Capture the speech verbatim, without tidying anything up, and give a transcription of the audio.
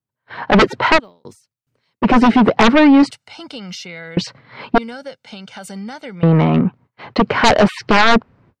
of its petals. Because if you've ever used pinking shears, you know that pink has another meaning, to cut a scalloped